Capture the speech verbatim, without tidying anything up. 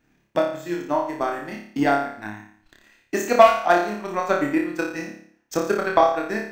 पंच योजनाओं के बारे में याद रखना है। इसके बाद आइए हम लोग थोड़ा सा डिटेल में चलते हैं। सबसे पहले बात करते हैं